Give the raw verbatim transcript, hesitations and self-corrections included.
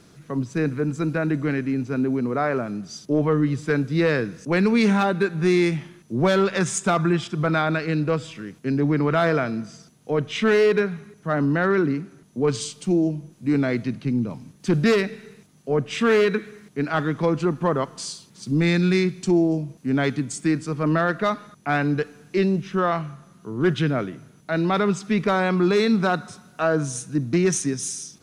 from Saint Vincent and the Grenadines and the Windward Islands over recent years. When we had the well-established banana industry in the Windward Islands, our trade primarily was to the United Kingdom. Today, our trade in agricultural products is mainly to the United States of America and intra-regionally. And Madam Speaker, I am laying that as the basis